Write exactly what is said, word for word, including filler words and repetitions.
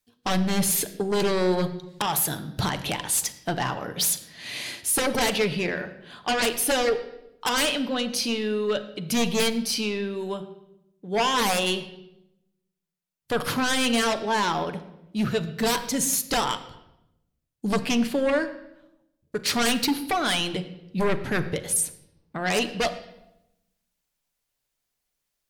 on this little awesome podcast of ours. So glad you're here. All right, so I am going to dig into why, for crying out loud, you have got to stop looking for or trying to find your purpose. All right, but